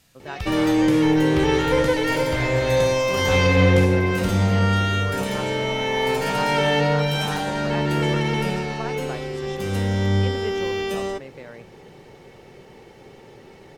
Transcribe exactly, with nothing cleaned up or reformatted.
So that individual results may vary.